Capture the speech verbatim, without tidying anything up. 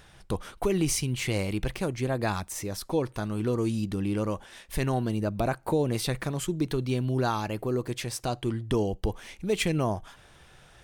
quelli sinceri, perché oggi i ragazzi ascoltano i loro idoli, i loro fenomeni da baraccone e cercano subito di emulare quello che c'è stato il dopo. Invece no,